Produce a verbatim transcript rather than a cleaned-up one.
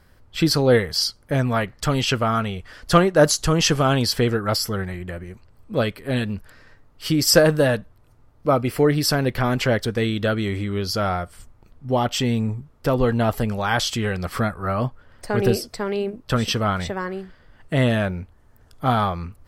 She's hilarious. And, like, Tony Schiavone. Tony, that's Tony Schiavone's favorite wrestler in A E W. Like, and he said that uh, before he signed a contract with A E W, he was uh, watching Double or Nothing last year in the front row. Tony, with his, Tony, Tony Schiavone. Schiavone. And, um,